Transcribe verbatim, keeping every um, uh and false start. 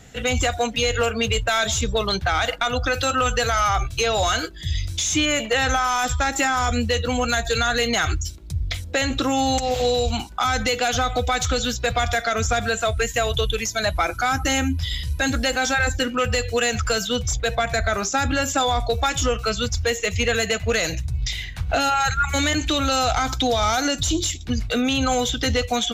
intervenția pompierilor militari și voluntari, a lucrătorilor de la E O N și de la Stația de Drumuri Naționale Neamț, pentru a degaja copaci căzuți pe partea carosabilă sau peste autoturismele parcate, pentru degajarea stâlpilor de curent căzuți pe partea carosabilă sau a copacilor căzuți peste firele de curent. La momentul actual, cinci mii nouă sute de consumatori